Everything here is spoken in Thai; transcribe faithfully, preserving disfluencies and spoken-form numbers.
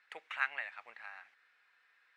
ทุกครั้งเลยนะครับคุณทา